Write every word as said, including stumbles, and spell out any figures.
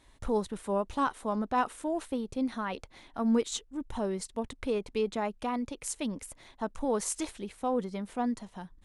paused before a platform about four feet in height, on which reposed what appeared to be a gigantic sphinx, her paws stiffly folded in front of her.